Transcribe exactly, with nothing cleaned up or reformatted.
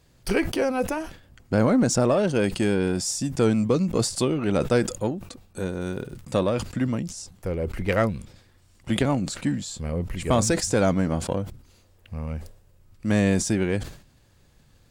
truc, Nathan? Ben ouais, mais ça a l'air que si t'as une bonne posture et la tête haute, euh, t'as l'air plus mince. T'as l'air plus grande. Plus grande, excuse. Ben ouais, plus Je grande. pensais que c'était la même affaire. Ah ouais. Mais c'est vrai.